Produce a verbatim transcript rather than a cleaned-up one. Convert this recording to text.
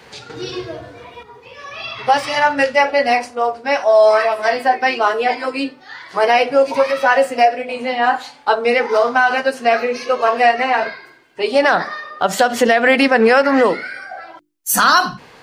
बस यार हम मिलते हैं अपने नेक्स्ट ब्लॉग में, और हमारे साथ भाई गानिया भी होगी, मनाई भी होगी, जो कि सारे सेलिब्रिटीज हैं यार। अब मेरे ब्लॉग में आ गए तो सेलिब्रिटी तो बन गए ना यार, सही है ना, अब सब सेलिब्रिटी बन गए हो तुम लोग साहब।